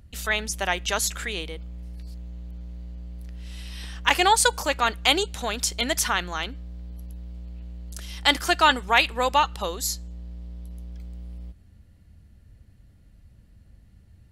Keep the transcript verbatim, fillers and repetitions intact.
frames that I just created. I can also click on any point in the timeline and click on Right Robot Pose.